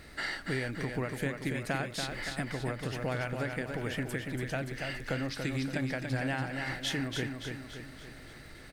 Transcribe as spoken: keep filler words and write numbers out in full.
Hem procurat fer activitats, hem procurat tots plegar que poguessin fer activitats que no estiguin tancats allà, sinó que